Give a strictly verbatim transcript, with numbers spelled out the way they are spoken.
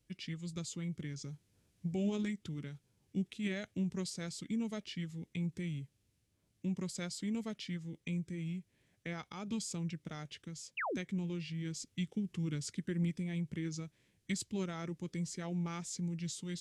objetivos da sua empresa. Boa leitura. O que é um processo inovativo em T I? Um processo inovativo em T I é a adoção de práticas, tecnologias e culturas que permitem à empresa explorar o potencial máximo de sua